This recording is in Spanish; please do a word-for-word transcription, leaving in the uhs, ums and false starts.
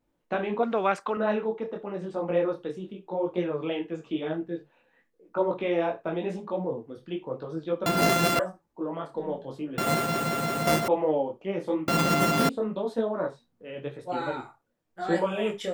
También cuando vas con algo que te pones el sombrero específico, que los lentes gigantes, como que ah, también es incómodo, me explico. Entonces yo trato de ser más- lo más cómodo posible. Son como, ¿qué? Son, sí, son doce horas eh, de festival. Wow. No, es Súmale mucho.